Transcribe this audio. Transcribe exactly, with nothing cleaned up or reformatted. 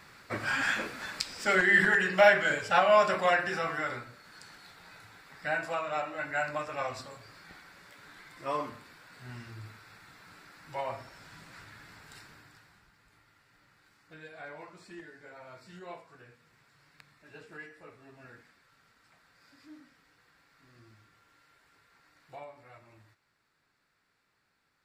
So you should imbibe some of the qualities of your grandfather and grandmother also. No. Mm. Bon. I want to see uh, see you off today. I just wait for a few minutes. Mm. Bon, Ramon.